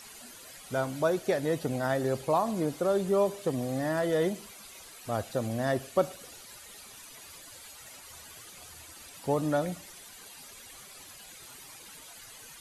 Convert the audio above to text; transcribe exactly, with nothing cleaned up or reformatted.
Đằng bấy kiện như chùm ngay lửa plong như trôi vô chùm ngay ấy và chùm ngay bật côn nâng